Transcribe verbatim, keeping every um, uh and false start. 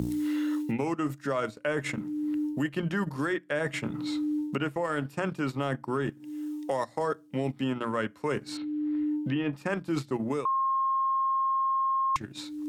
Motive drives action. We can do great actions, but if our intent is not great, our heart won't be in the right place. The intent is the will.